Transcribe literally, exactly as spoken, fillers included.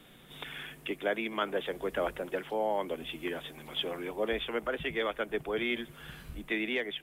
que Clarín manda esa encuesta bastante al fondo, ni siquiera hacen demasiado ruido con eso. Me parece que es bastante pueril y te diría que